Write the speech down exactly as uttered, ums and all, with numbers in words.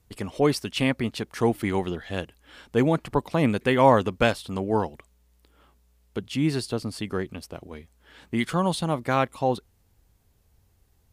They can hoist the championship trophy over their head. They want to proclaim that they are the best in the world. But Jesus doesn't see greatness that way. The eternal Son of God calls